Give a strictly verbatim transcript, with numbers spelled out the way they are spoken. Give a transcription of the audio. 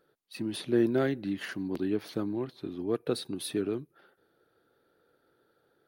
Timeslayen-a i d-yekcem uḍyaf tamurt d waṭas n usirem.